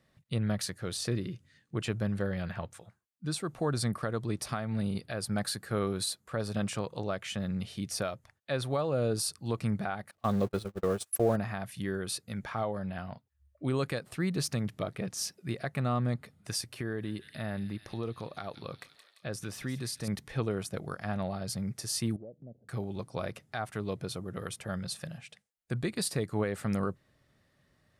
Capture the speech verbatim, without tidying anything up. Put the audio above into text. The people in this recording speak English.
in Mexico City, which have been very unhelpful. This report is incredibly timely as Mexico's presidential election heats up, as well as looking back on López Obrador's four and a half years in power now. We look at three distinct buckets, the economic, the security, and the political outlook, as the three distinct pillars that we're analyzing to see what Mexico will look like after López Obrador's term is finished. The biggest takeaway from the report